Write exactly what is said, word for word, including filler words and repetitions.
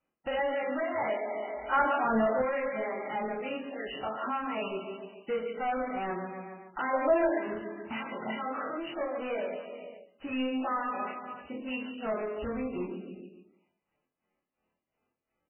But as I read up on the origin and the research behind this program, I learned how, how crucial it is to use phonics to teach children to read.